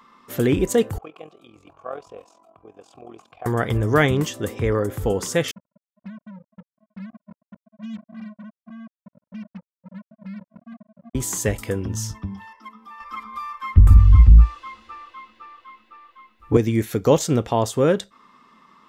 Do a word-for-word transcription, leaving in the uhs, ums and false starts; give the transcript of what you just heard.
Hopefully it's a quick and easy process, with the smallest camera in the range, the Hero four Session. Seconds. Whether you've forgotten the password,